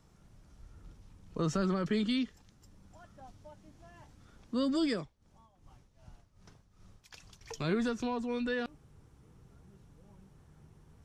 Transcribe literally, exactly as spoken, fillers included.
What, the size of my pinky? What the fuck is that? Little bluegill. Oh my god. Like, who's that smallest one day?